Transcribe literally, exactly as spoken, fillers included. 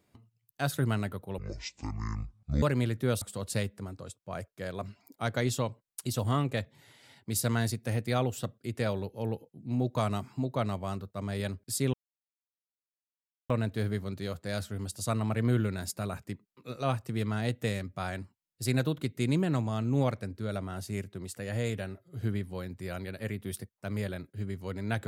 S-ryhmän näkökulmasta. Nuori Mieli työssä kaksituhattaseitsemäntoista paikkeilla. Aika iso, iso hanke, missä mä en sitten heti alussa itse ollut, ollut mukana, mukana, vaan tota meidän silloinen työhyvinvointijohtaja S-ryhmästä Sanna-Mari Myllynen sitä lähti, lähti viemään eteenpäin. Ja siinä tutkittiin nimenomaan nuorten työelämään siirtymistä ja heidän hyvinvointiaan ja erityisesti tämän mielen hyvinvoinnin näkökulmasta.